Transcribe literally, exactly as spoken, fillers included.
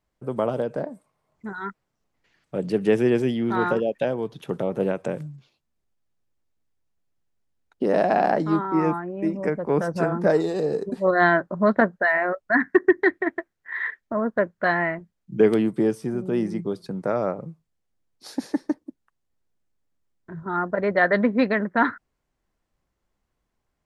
तो बड़ा रहता है, हाँ और जब जैसे जैसे यूज होता हाँ जाता है वो तो छोटा होता जाता है। क्या हाँ, ये यूपीएससी हो का सकता था। क्वेश्चन था ये। हो हो सकता है होता हो सकता है। देखो यूपीएससी से तो इजी हम्म, क्वेश्चन था। हाँ, पर ये ज्यादा डिफिकल्ट था।